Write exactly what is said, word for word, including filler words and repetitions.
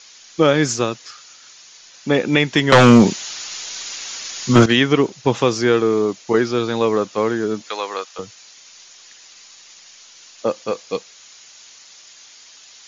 Ah, exato. Nem, nem tinham de vidro para fazer uh, coisas em laboratório, dentro do laboratório. Ah, ah, ah.